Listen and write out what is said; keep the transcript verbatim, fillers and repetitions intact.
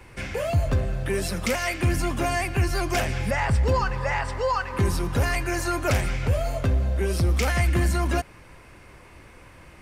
Grizzle grind, grizzle grind, grizzle grind. Last warning, last warning. Grizzle grind, grizzle grind. Grizzle grind, grizzle grind.